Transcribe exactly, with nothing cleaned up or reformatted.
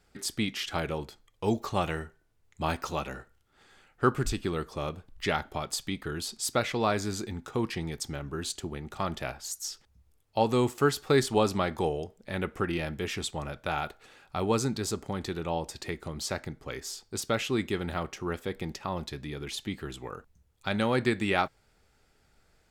speech titled, "Oh Clutter, My Clutter." Her particular club, Jackpot Speakers, specializes in coaching its members to win contests. Although first place was my goal, and a pretty ambitious one at that, I wasn't disappointed at all to take home second place, especially given how terrific and talented the other speakers were. I know I did the app